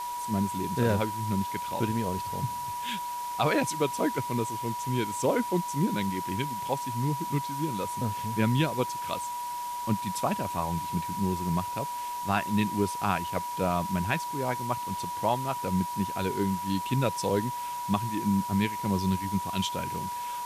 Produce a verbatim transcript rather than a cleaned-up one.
meines Lebens. Ja. Da habe ich mich noch nicht getraut. Würde ich mich auch nicht trauen. Aber er ist überzeugt davon, dass es funktioniert. Es soll funktionieren angeblich. Ne? Du brauchst dich nur hypnotisieren lassen. Okay. Wäre mir aber zu krass. Und die zweite Erfahrung, die ich mit Hypnose gemacht habe, war in den U S A. Ich habe da mein Highschool-Jahr gemacht und zur Prom-Nacht, damit nicht alle irgendwie Kinder zeugen, machen die in Amerika mal so eine Riesenveranstaltung.